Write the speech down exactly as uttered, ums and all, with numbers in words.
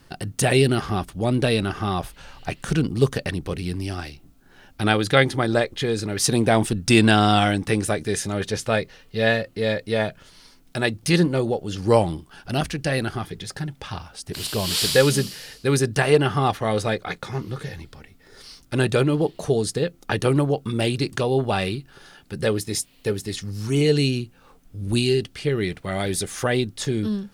a day and a half, one day and a half, I couldn't look at anybody in the eye. And I was going to my lectures and I was sitting down for dinner and things like this. And I was just like, yeah, yeah, yeah. And I didn't know what was wrong. And after a day and a half, it just kind of passed. It was gone. But there was a there was a day and a half where I was like, I can't look at anybody. And I don't know what caused it. I don't know what made it go away. But there was this there was this really weird period where I was afraid to mm.